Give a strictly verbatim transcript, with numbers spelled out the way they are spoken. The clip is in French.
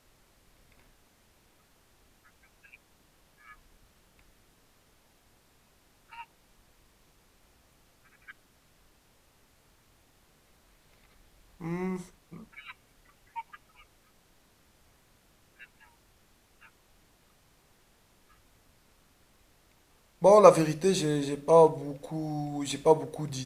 Hmm, Bon, la vérité, j'ai j'ai pas beaucoup, j'ai pas beaucoup d'idées.